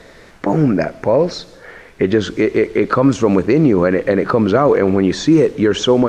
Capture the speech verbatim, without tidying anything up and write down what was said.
Boom, that pulse. It just, it, it, it comes from within you, and it, and it comes out. And when you see it, you're so much